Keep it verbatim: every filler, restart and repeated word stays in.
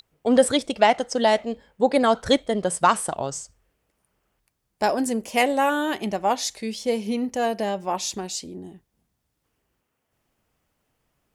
Um das richtig weiterzuleiten, wo genau tritt denn das Wasser aus? Bei uns im Keller, in der Waschküche, hinter der Waschmaschine.